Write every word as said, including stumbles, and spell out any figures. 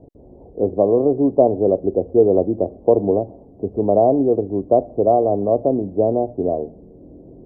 Els valors resultants de l'aplicació de la dita fórmula se sumaran i el resultat serà la nota mitjana final.